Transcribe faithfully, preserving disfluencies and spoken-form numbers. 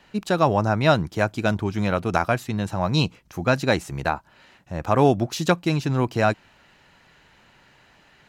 세입자가 원하면 계약기간 도중에라도 나갈 수 있는 상황이 두 가지가 있습니다. 바로 묵시적 갱신으로 계약